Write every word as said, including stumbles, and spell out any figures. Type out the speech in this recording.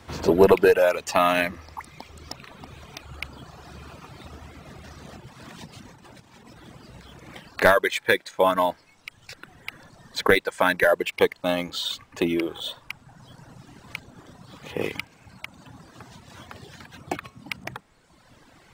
Just a little bit at a time. Garbage picked funnel. It's great to find garbage picked things to use. Okay.